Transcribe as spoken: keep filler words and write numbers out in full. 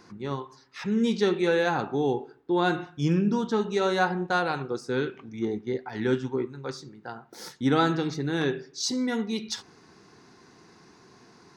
합리적이어야 하고 또한 인도적이어야 한다라는 것을 우리에게 알려주고 있는 것입니다. 이러한 정신을 신명기